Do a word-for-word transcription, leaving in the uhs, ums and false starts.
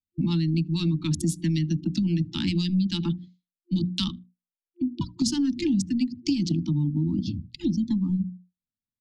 Mä olen niin voimakkaasti sitä mieltä, että tunnetta ei voi mitata, mutta pakko sanoa, että kyllä sitä niin tietyllä tavalla voi. Kyllä sitä voi.